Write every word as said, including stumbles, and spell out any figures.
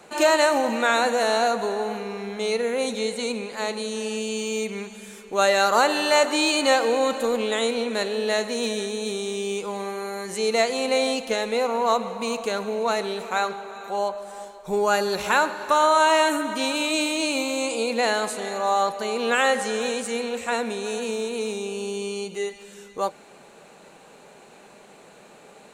لهم عذاب من رجز أليم ويرى الذين أوتوا العلم الذي أنزل إليك من ربك هو الحق هو الحق ويهدي إلى صراط العزيز الحميد.